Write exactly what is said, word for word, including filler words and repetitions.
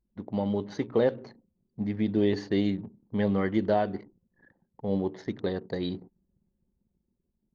com uma motocicleta. Indivíduo esse aí, menor de idade, com uma motocicleta aí.